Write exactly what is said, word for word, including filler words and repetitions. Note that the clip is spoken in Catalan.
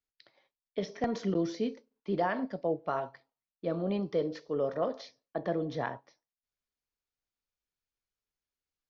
És translúcid tirant cap a opac i amb un intens color roig ataronjat.